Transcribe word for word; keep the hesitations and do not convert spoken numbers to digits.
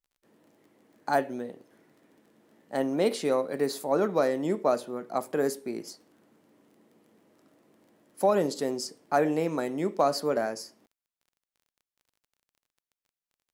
admin, and make sure it is followed by a new password after a space. For instance, I will name my new password as